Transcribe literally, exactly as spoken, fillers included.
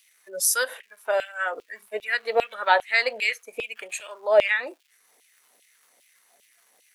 من الصفر. فالفيديوهات دي برضه هبعتها لك، جايز تفيدك ان شاء الله يعني.